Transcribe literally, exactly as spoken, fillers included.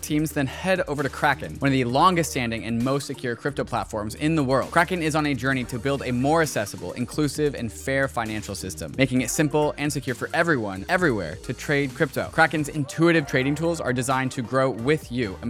teams then head over to Kraken, one of the longest standing and most secure crypto platforms in the world. Kraken is on a journey to build a more accessible, inclusive, and fair financial system, making it simple and secure for everyone, everywhere, to trade crypto. Kraken's intuitive trading tools are designed to grow with you,